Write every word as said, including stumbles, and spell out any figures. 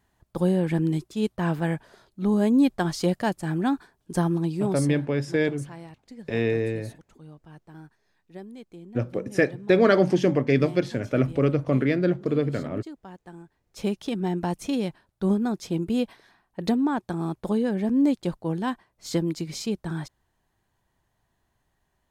También puede ser... Eh, los, se, tengo una confusión porque hay dos versiones. Están los porotos con rienda y los porotos granados.